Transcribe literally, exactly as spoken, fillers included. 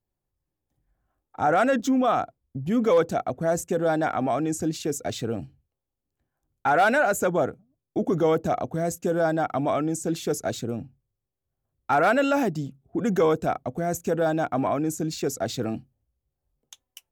A ranar Juma'a, biyu ga wata akwai hasken rana a ma'aunin Celsius ashirin. A ranar Asabar, uku ga wata akwai hasken rana a ma'aunin Celsius ashirin. A ranar Lahadi, huɗu ga wata akwai hasken rana a ma'aunin Celsius ashirin.